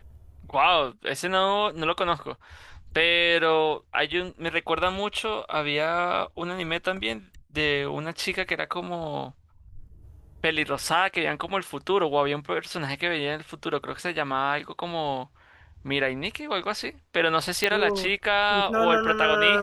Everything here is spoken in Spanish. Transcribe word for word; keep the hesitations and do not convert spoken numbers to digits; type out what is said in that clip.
Wow, ese no, no lo conozco. Pero hay un, me recuerda mucho, había un anime también de una chica que era como pelirrosada, que veían como el futuro, o había un personaje que veía el futuro, creo que se llamaba algo como Mirai Nikki o algo así, pero no sé si era la Uh, chica no, o el no, no, no, no,